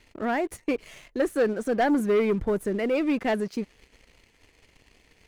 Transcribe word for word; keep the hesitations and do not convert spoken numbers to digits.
right? Listen, Saddam is very important, and every Kaizer Chief